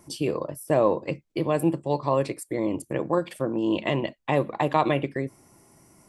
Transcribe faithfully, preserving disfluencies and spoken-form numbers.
too. So it, it wasn't the full college experience, but it worked for me. And I, I got my degree